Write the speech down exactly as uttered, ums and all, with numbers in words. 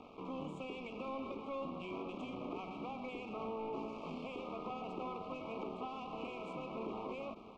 Crew singing on the crew, you the jukebox rocking on. Everybody started flipping, sliding and slipping.